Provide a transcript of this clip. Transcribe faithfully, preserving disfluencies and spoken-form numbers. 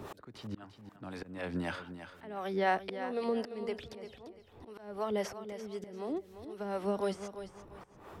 quotidien dans les années à venir? Alors, il y a énormément d'applications. On va avoir la santé, évidemment. On va avoir aussi